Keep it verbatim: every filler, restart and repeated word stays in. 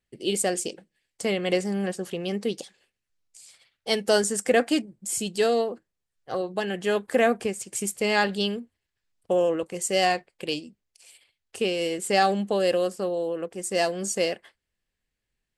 irse al cielo. Se merecen el sufrimiento y ya. Entonces creo que si yo, o bueno, yo creo que si existe alguien o lo que sea, creí, que sea un poderoso o lo que sea, un ser